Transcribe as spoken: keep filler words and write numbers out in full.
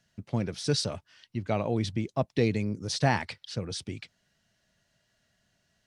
point of C I S A. You've got to always be updating the stack, so to speak.